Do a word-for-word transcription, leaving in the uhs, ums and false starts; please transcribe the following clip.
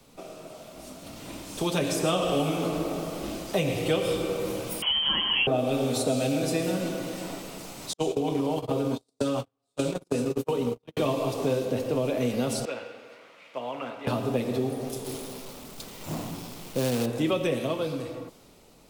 To tekster om enker. Alle mistet mennene sine. Så også nå hadde mistet sønnen sin. Og du får inntrykk av at dette var det eneste barnet de hadde begge to. De var deler av en